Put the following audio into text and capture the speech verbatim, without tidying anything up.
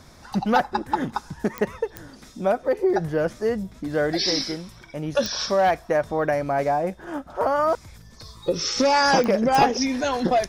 my, my friend here, Justin, he's already taken, and he's cracked that Fortnite, my guy. Huh? Fuck, bro, she's on my